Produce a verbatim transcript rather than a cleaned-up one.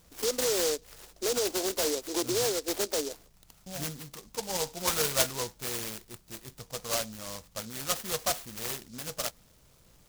siempre menos de sesenta días, cincuenta y nueve, sesenta días. ¿Cómo, cómo lo evalúa usted este, estos cuatro años, Palmiro? No ha sido fácil, ¿eh? Menos para